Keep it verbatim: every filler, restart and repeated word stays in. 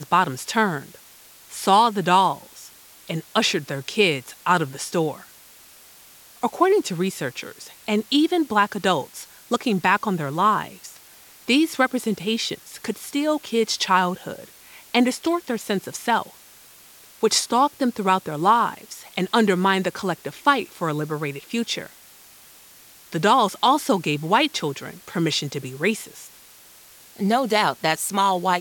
bottoms turned, saw the dolls, and ushered their kids out of the store. According to researchers, and even Black adults looking back on their lives, these representations could steal kids' childhood and distort their sense of self, which stalk them throughout their lives and undermine the collective fight for a liberated future. The dolls also gave white children permission to be racist. No doubt that small white